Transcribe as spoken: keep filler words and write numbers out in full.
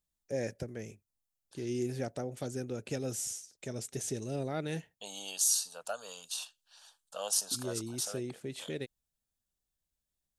É, também. Que aí eles já estavam fazendo aquelas, aquelas tecelã lá, né? Isso, exatamente. Então, assim, os E caras aí isso começaram aí foi diferente.